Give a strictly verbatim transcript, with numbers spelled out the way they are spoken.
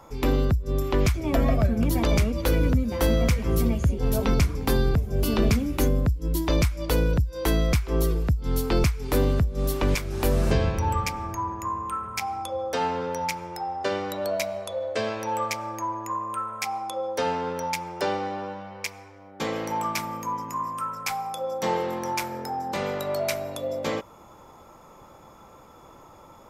하나와 동해 바다의 편안함을 마음껏 감상할 수 있고 동해는